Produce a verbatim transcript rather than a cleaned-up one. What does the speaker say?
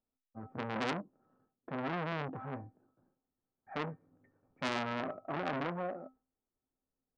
القراءات كان عندي امتحان حلو، فأنا قبلها